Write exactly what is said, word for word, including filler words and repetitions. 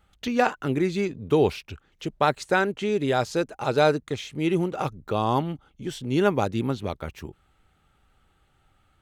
T یا انگریزی دوست چھِ پٲکِستان چہِ رِیاست آزاد کشمیرِ ہُنٛد اکھ گام یُس نیلم وادی منٛز واقعہ چھُ۔